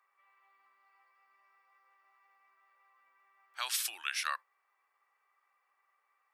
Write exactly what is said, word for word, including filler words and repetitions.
How foolish are